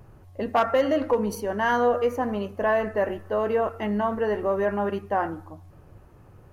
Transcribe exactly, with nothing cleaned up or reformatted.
El papel del comisionado es administrar el territorio en nombre del gobierno británico.